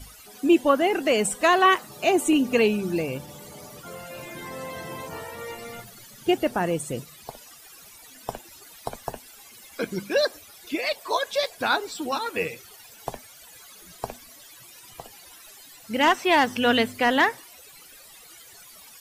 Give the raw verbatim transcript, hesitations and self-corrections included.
Mi poder de escala es increíble. ¿Qué te parece? ¡Qué coche tan suave! Gracias, Lola Escala.